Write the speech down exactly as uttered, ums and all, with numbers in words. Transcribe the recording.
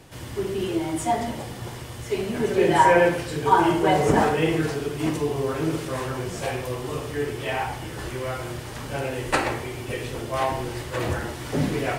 would be an incentive. So you would do that on a website. The neighbors of the people who are in the program would say, well, look, you're the gap here. You haven't done anything. We can get you involved in this program. We have